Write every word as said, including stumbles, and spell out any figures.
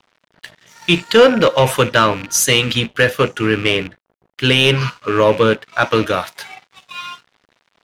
He turned the offer down, saying he preferred to remain "plain Robert Applegarth".